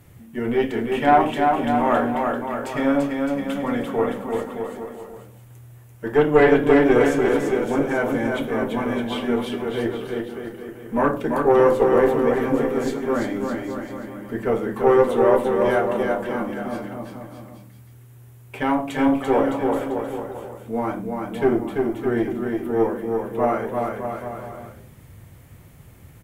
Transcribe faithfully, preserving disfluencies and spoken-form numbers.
You'll need to count and mark ten, twenty, twenty. A good way to do this is one half inch by one inch strips of paper. Mark the coils away from the ends of the springs because the coils are often gapped out. Count ten, twelve. One, two, two, three, four, five, five.